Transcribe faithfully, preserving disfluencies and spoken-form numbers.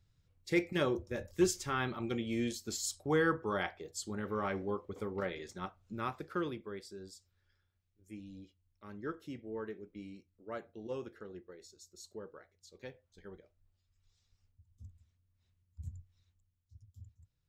Take note that this time I'm going to use the square brackets whenever I work with arrays, not, not the curly braces. The, on your keyboard, it would be right below the curly braces, the square brackets. Okay, so here we go.